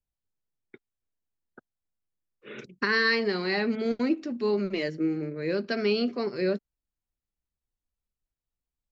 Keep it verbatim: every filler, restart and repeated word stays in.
Ai, não, é muito bom mesmo. Eu também, com- eu